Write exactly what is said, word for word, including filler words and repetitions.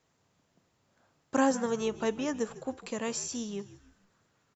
празднование победы в кубке россии